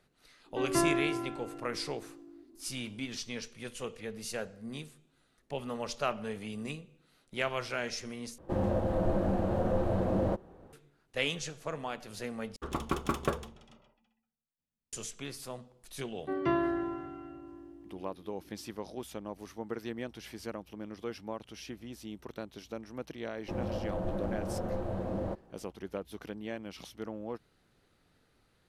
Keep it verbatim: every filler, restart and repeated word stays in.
Олексій Резніков пройшов ці більш ніж п'ятсот п'ятдесят днів повномасштабної війни. Я вважаю, що міністр та інших форматів взаємодії з суспільством в цілому. Do lado da ofensiva russa, novos bombardeamentos fizeram pelo menos dois mortos civis e importantes danos materiais na região de Donetsk. As autoridades ucranianas receberam hoje